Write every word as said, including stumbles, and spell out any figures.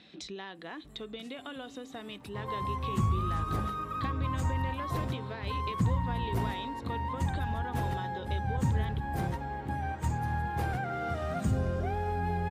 Lager to bende oloso Summit Lager gi K B Lager. Kambino bende loso divai e Bow Valley Wines kod vodka moromo madho e bwo brand